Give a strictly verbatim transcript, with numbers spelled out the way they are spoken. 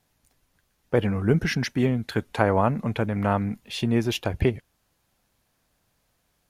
Bei den Olympischen Spielen tritt Taiwan unter dem Namen „Chinesisch Taipeh“.